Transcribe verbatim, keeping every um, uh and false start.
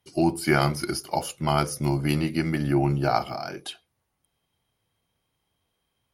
des Ozeans ist oftmals nur wenige Millionen Jahre alt.